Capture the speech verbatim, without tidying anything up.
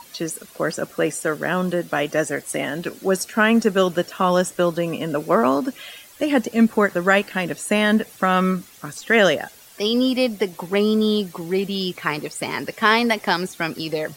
which is, of course, a place surrounded by desert sand, was trying to build the tallest building in the world, they had to import the right kind of sand from Australia. They needed the grainy, gritty kind of sand, the kind that comes from either